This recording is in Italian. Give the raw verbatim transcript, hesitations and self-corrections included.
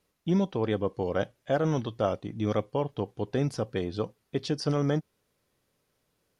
I motori a vapore erano dotati di un rapporto potenza-peso eccezionalmente